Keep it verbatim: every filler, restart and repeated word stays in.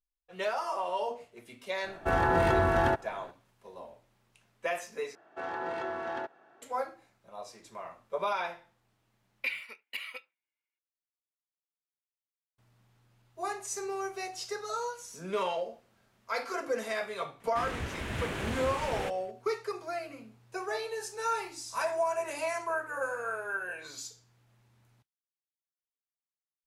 No, if you can, down below. That's today's one, and I'll see you tomorrow. Bye-bye. Want some more vegetables? No. I could have been having a barbecue, but no. Quit complaining. The rain is nice. I wanted hamburgers.